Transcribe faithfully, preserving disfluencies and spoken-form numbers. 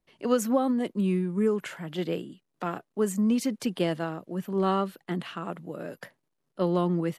It was one that knew real tragedy, but was knitted together with love and hard work, along with